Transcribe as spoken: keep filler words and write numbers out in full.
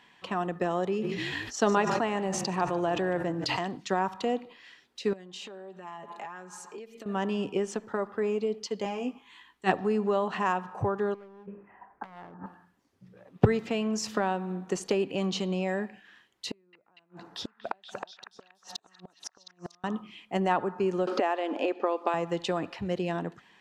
accountability. So my plan is to have a letter of intent drafted to ensure that as if the money is appropriated today, that we will have quarterly um, briefings from the state engineer to um, keep us up to breast on what's going on, and that would be looked at in April by the Joint Committee on